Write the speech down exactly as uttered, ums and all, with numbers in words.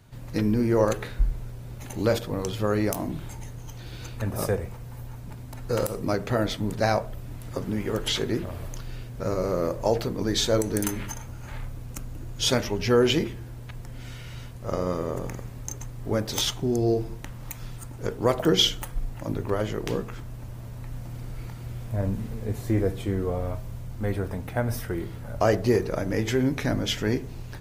in New York, left when I was very young. In the uh, city? Uh, my parents moved out of New York City, uh, ultimately settled in Central Jersey, uh, went to school at Rutgers, undergraduate work. And I see that you uh, majored in chemistry. I did. I majored in chemistry.